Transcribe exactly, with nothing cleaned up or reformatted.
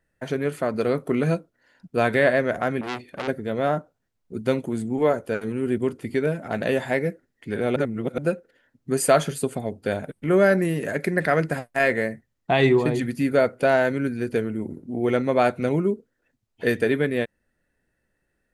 عشان يرفع الدرجات كلها. راح جاي عامل عامل ايه، قال لك يا جماعه قدامكم اسبوع تعملوا ريبورت كده عن اي حاجه لها علاقه باللغات ده، بس عشر صفح وبتاع، اللي هو يعني اكنك عملت حاجه يعني. ايوه شات جي ايوه. بي تي بقى بتاع اعملوا اللي تعملوه، ولما بعتناه له إيه تقريبا يعني